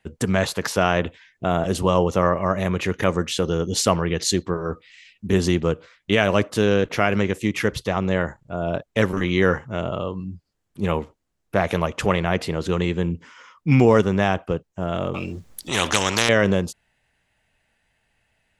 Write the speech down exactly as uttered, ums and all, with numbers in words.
domestic side uh, as well with our, our amateur coverage. So the, the summer gets super busy, but yeah, I like to try to make a few trips down there uh, every year. Um, you know, back in like twenty nineteen, I was going even more than that, but um, you know, going there and then